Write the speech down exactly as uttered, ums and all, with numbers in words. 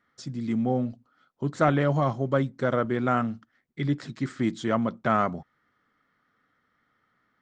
dilemong ho tlalehwa ho ba ikarabelang e le tlhekefetso ya motabo.